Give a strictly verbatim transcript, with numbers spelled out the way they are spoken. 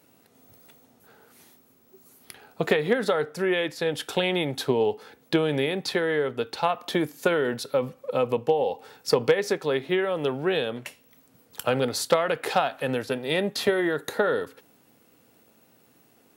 Okay, here's our three eighths inch cleaning tool doing the interior of the top two thirds of, of a bowl. So basically here on the rim, I'm going to start a cut and there's an interior curve.